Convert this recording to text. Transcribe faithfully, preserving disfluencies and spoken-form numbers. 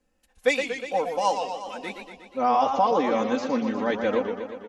Feed or follow, Lundy? Uh, I'll follow you on this one when you write that over.